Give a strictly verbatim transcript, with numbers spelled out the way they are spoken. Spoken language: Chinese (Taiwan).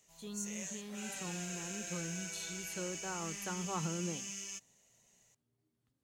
今天从南屯骑车到彰化和美。